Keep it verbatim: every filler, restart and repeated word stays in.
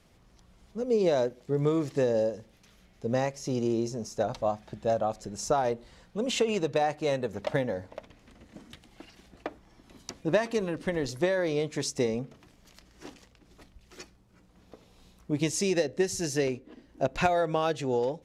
Let me uh, remove the, the Mac C Ds and stuff off, put that off to the side. Let me show you the back end of the printer. The back end of the printer is very interesting. We can see that this is a, a power module